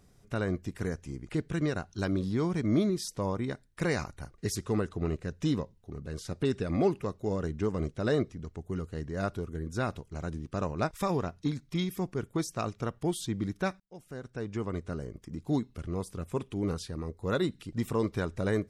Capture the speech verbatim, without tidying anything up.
Talenti Creativi, che premierà la migliore mini storia creata. E siccome il comunicativo, come ben sapete, ha molto a cuore i giovani talenti dopo quello che ha ideato e organizzato la Radio di Parola, fa ora il tifo per quest'altra possibilità offerta ai giovani talenti, di cui per nostra fortuna siamo ancora ricchi di fronte al talento